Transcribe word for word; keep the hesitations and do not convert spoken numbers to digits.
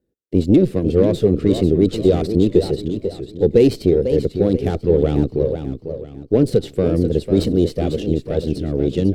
These new firms are also increasing the reach of the Austin ecosystem. While based here, they're deploying capital around the globe. One such firm that has recently established a new presence in our region